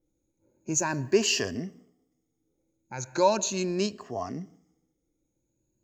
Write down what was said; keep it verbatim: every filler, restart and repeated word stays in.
His ambition, as God's unique one,